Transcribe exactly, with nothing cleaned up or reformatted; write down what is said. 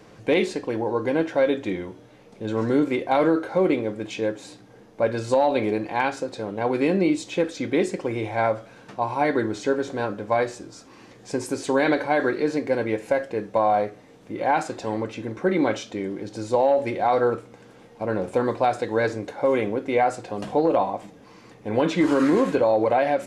Basically, what we're going to try to do is remove the outer coating of the chips by dissolving it in acetone. Now within these chips you basically have a hybrid with surface mount devices. Since the ceramic hybrid isn't going to be affected by the acetone, what you can pretty much do is dissolve the outer, I don't know, thermoplastic resin coating with the acetone, pull it off, and once you've removed it all, what I have